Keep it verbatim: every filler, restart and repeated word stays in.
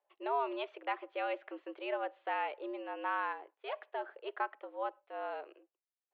Но мне всегда хотелось сконцентрироваться именно на текстах и как-то вот